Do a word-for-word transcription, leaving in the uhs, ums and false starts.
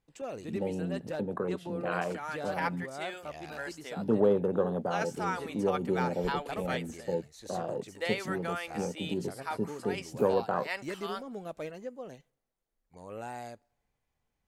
Jadi misalnya dia bolos chapter two, verse two. The way they're going about it is really doing whatever they can to uh, today we're going to see how Christ taught and conquered. Dia di rumah mau ngapain aja boleh. Mau live,